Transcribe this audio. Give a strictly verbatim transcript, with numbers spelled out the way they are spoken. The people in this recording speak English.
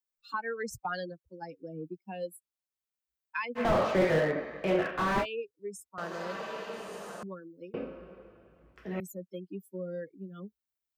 how to respond in a polite way, because I felt triggered and I responded warmly and I said, thank you for, you know,